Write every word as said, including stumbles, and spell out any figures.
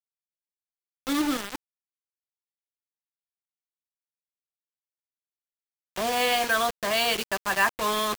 Uhum. É, na lotérica, pagar a conta.